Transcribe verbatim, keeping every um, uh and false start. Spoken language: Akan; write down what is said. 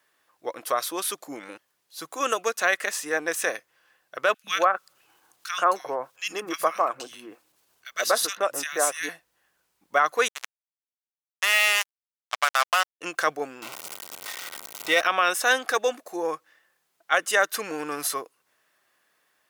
wɔ ntoasoɔ sukuu mu. Sukuu no botae kɛseɛ ne sɛ ɛbɛboa kankɔ ne nipa fa ahodie. Ɛbɛsosɔ ntease baako yɛ amanama nkabom. Deɛ amansa nkabom kuo agye ato mu no nso